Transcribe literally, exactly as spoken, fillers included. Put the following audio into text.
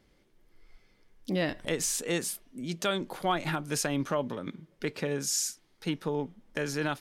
Yeah. It's, it's, you don't quite have the same problem because people, there's enough